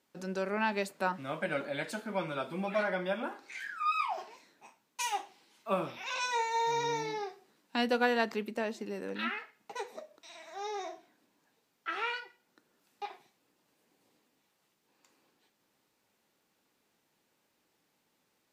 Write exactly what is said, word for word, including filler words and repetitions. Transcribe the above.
Tontorrona que está. No, pero el hecho es que cuando la tumbo para cambiarla... Oh. Hay que tocarle la tripita a ver si le duele.